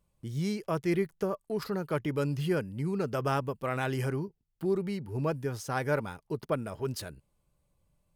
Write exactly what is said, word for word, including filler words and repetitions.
यी अतिरिक्त उष्णकटिबन्धीय न्यून दबाव प्रणालीहरू पूर्वी भूमध्य सागरमा उत्पन्न हुन्छन्।